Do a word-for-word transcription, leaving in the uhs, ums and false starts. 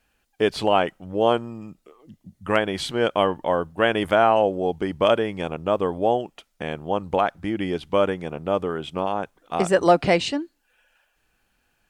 it's like one Granny Smith or, or Granny Val will be budding and another won't, and one Black Beauty is budding and another is not. Is uh, it location?